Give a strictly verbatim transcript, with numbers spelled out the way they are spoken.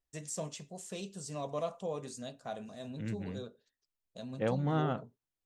eles são, tipo, feitos em laboratórios, né, cara? É muito, Uhum. é, é É muito uma, louco.